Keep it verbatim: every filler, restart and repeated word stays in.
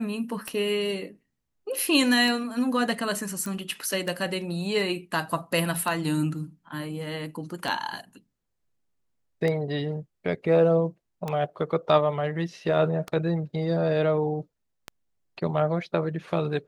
mim, porque, enfim, né? Eu eu não gosto daquela sensação de, tipo, sair da academia e tá com a perna falhando. Aí é complicado. Entendi. Já que era o- uma época que eu tava mais viciado em academia, era o que eu mais gostava de fazer.